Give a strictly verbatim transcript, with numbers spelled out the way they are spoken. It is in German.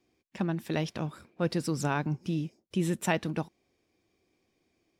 kann man vielleicht auch heute so sagen, die diese Zeitung doch